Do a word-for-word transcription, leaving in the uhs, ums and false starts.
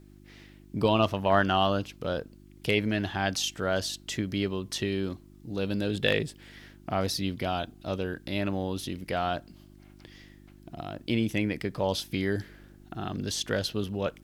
going off of our knowledge, but cavemen had stress to be able to live in those days. Obviously, you've got other animals, you've got uh, anything that could cause fear. Um, the stress was what